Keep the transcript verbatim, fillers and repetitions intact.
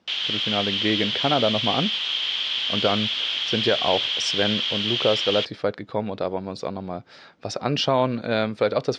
Viertelfinale gegen Kanada nochmal an. Und dann sind ja auch Sven und Lukas relativ weit gekommen und da wollen wir uns auch nochmal was anschauen. Ähm, vielleicht auch das